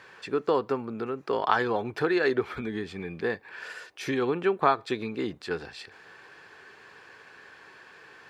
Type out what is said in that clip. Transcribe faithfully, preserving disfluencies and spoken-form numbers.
지금 또 어떤 분들은 또 아유 엉터리야 이런 분도 계시는데 주역은 좀 과학적인 게 있죠 사실.